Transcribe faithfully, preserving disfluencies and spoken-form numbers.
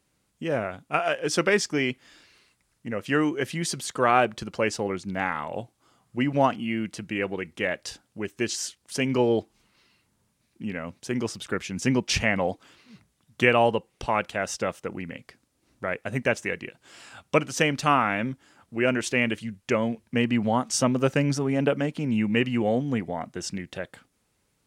Yeah. Uh, so basically, you know, if you if you subscribe to the placeholders now, we want you to be able to get with this single, you know, single subscription, single channel, get all the podcast stuff that we make, right? I think that's the idea. But at the same time, we understand if you don't maybe want some of the things that we end up making, you maybe you only want this new tech